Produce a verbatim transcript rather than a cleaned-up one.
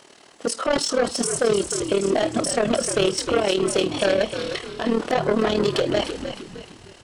There's quite a lot of seeds in, uh, not sorry, not seeds, grains in here, and that will mainly get left